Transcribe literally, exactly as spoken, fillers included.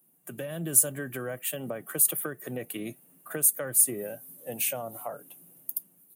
The band is under direction by Christopher Kanicki, Chris Garcia, and Sean Hart.